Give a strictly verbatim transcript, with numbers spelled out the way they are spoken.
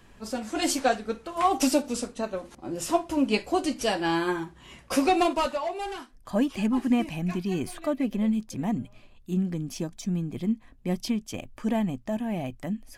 우선 후레쉬 가지고 또 구석구석 차도 선풍기에 코드 있잖아. 그것만 봐도 어머나. 거의 대부분의 뱀들이 수거되기는 했지만 인근 지역 주민들은 며칠째 불안에 떨어야 했던